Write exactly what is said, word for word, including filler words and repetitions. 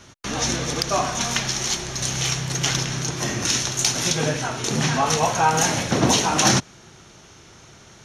ต่อที่ไปเลยวางล้อกลางนะล้อกลาง